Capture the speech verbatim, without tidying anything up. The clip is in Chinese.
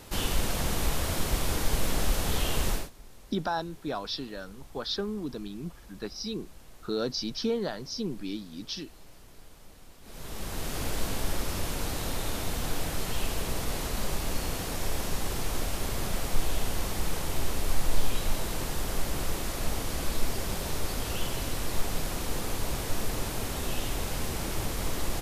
一般表示人或生物的名词的性和其天然性别一致。